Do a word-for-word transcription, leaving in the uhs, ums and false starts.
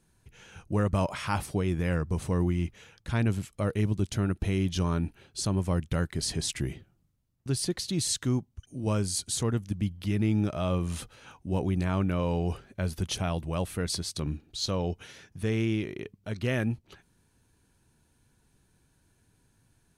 We're about halfway there before we kind of are able to turn a page on some of our darkest history. The sixties scoop was sort of the beginning of what we now know as the child welfare system. So they, again,